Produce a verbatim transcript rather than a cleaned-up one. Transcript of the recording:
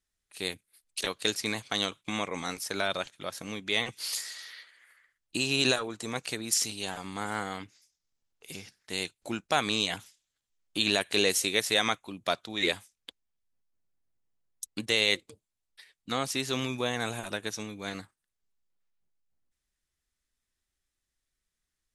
que creo que el cine español como romance, la verdad es que lo hace muy bien. Y la última que vi se llama este, Culpa Mía. Y la que le sigue se llama Culpa Tuya. De, no, sí, son muy buenas, la verdad que son muy buenas.